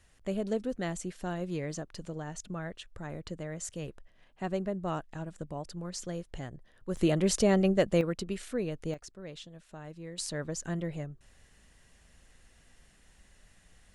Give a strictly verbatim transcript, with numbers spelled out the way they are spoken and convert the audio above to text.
They had lived with Massey five years up to the last March prior to their escape, having been bought out of the Baltimore slave pen, with the understanding that they were to be free at the expiration of five years' service under him.